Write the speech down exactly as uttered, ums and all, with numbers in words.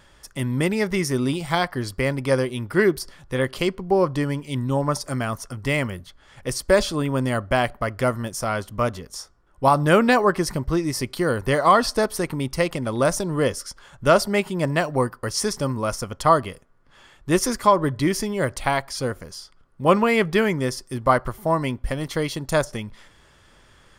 And many of these elite hackers band together in groups that are capable of doing enormous amounts of damage, especially when they are backed by government-sized budgets. While no network is completely secure, there are steps that can be taken to lessen risks, thus making a network or system less of a target. This is called reducing your attack surface. One way of doing this is by performing penetration testing.